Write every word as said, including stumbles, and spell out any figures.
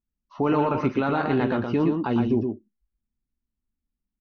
Fue luego reciclada en la canción "I Do".